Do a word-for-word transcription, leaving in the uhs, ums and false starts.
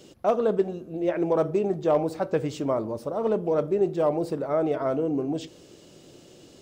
اغلب يعني مربين الجاموس حتى في شمال مصر، اغلب مربين الجاموس الان يعانون من مشكله